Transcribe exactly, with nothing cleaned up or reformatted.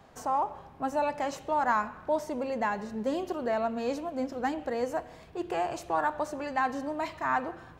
só, mas ela quer explorar possibilidades dentro dela mesma, dentro da empresa, e quer explorar possibilidades no mercado